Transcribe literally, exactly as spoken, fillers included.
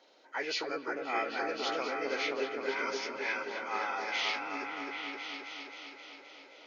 I just remember uh, Megan just telling me that she lived in Mass, and uh, she